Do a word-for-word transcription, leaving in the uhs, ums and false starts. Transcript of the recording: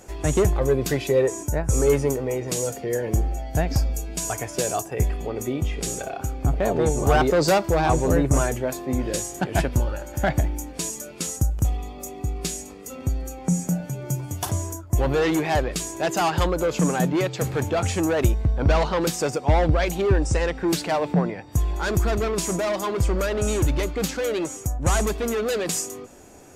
Thank you. I really appreciate it. Yeah. Amazing, amazing look here. And thanks. Like I said, I'll take one of each. And uh, okay, I'll we'll wrap those up. We'll have I will leave my address for you to, to ship them on out. All right. Well, there you have it. That's how a helmet goes from an idea to production ready. And Bell Helmets does it all right here in Santa Cruz, California. I'm Craig Reynolds for Bell Helmets, reminding you to get good training, ride within your limits,